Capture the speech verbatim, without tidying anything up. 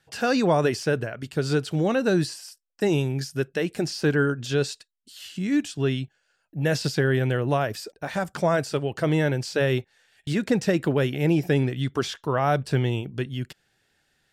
tell you why they said that, because it's one of those things that they consider just hugely necessary in their lives. I have clients that will come in and say, you can take away anything that you prescribe to me, but you